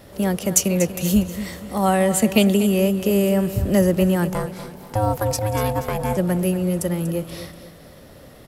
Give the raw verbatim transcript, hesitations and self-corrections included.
अपनी आँखें अच्छी नहीं लगती, और सेकेंडली ये कि नज़र भी नहीं आता, तो फंक्शन में जाने का फ़ायदा है जब बंदे ही नहीं नज़र आएंगे।